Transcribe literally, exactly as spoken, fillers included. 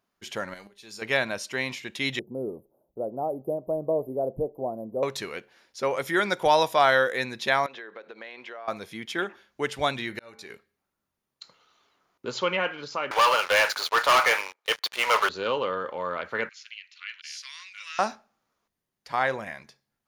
tournament, which is, again, a strange strategic move. Like, no, you can't play them both. You got to pick one and go to it. So if you're in the qualifier in the Challenger, but the main draw in the future, which one do you go to? This one you had to decide well in advance, because we're talking Itapema, Brazil, or or I forget the city in Thailand. Songkhla, Thailand.